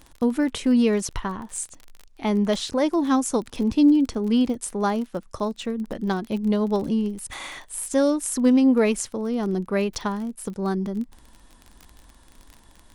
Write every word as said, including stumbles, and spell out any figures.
Over two years passed, and the Schlegel household continued to lead its life of cultured but not ignoble ease, still swimming gracefully on the grey tides of London.